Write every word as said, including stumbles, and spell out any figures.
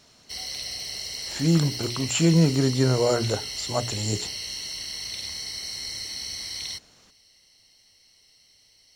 фильм приключения гриндевальда смотреть